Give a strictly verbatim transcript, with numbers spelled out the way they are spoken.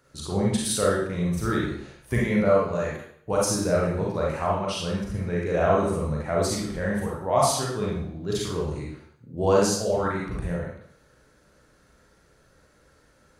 is going to start game three thinking about like, what's his outing look like? How much length can they get out of him? Like, how is he preparing for it? Ross Stripling literally was already preparing.